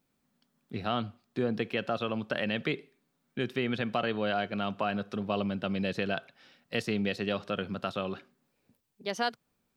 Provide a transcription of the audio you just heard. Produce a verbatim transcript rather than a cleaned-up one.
Ihan työntekijätasolla, mutta enempi nyt viimeisen parin vuoden aikana on painottunut valmentaminen siellä esimies- ja johtoryhmätasolla. Ja sä oot